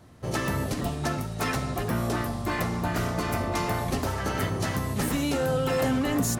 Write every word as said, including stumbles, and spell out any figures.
Violin and